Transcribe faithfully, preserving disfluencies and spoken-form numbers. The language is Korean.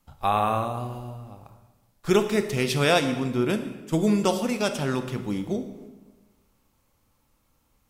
아, 그렇게 되셔야 이분들은 조금 더 허리가 잘록해 보이고